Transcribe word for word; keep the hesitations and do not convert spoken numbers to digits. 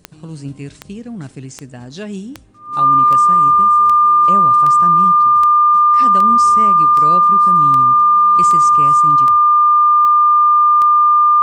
obstáculos interfiram na felicidade, aí a única saída é o afastamento. Cada um segue o próprio caminho e se esquecem de